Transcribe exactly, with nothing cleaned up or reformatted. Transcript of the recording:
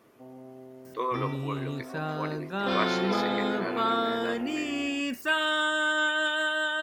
Todos los pueblos que componen este valle se generaron en la Edad Media.